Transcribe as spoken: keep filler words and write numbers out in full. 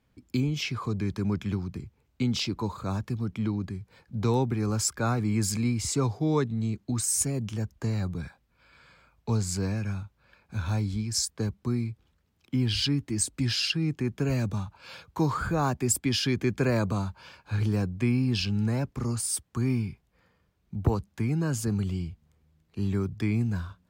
Інші ходитимуть люди, інші кохатимуть люди, добрі, ласкаві і злі, сьогодні усе для тебе. Озера, гаї, степи, і жити спішити треба, кохати спішити треба, гляди ж, не проспи, бо ти на землі людина